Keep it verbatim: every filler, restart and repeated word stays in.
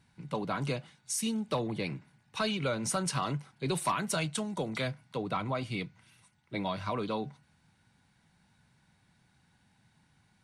導彈嘅先導型批量生產嚟到反制中共嘅導彈威脅。另外，考慮到